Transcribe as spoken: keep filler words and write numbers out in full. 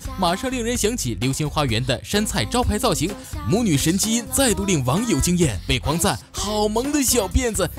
马上令人想起流星花园的山菜招牌造型，母女神基因再度令网友惊艳，被狂赞好萌的小辫子，